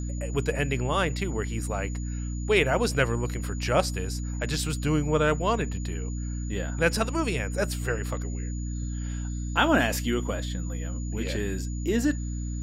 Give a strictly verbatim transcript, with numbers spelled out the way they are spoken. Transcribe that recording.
with the ending line too, where he's like, wait, I was never looking for justice. I just was doing what I wanted to do. Yeah. That's how the movie ends. That's very fucking weird. I want to ask you a question, Liam, which yeah. is, is it